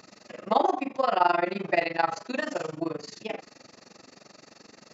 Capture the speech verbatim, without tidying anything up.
normal people are already bad enough. Students are the worst. Yep.